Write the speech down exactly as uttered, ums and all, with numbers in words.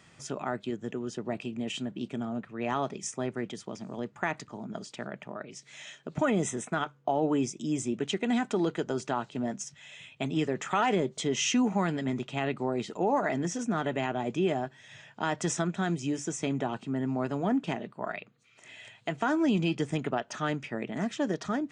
also argue that it was a recognition of economic reality. Slavery just wasn't really practical in those territories. The point is, it's not always easy, but you're going to have to look at those documents and either try to, to shoehorn them into categories or, and this is not a bad idea, uh, to sometimes use the same document in more than one category. And finally, you need to think about time period. And actually, the time